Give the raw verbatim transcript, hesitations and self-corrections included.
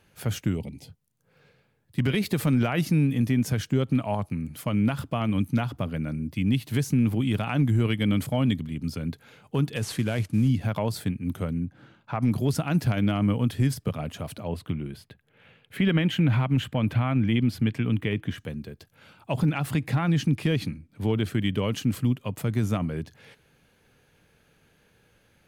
verstörend. Die Berichte von Leichen in den zerstörten Orten, von Nachbarn und Nachbarinnen, die nicht wissen, wo ihre Angehörigen und Freunde geblieben sind und es vielleicht nie herausfinden können, haben große Anteilnahme und Hilfsbereitschaft ausgelöst. Viele Menschen haben spontan Lebensmittel und Geld gespendet. Auch in afrikanischen Kirchen wurde für die deutschen Flutopfer gesammelt.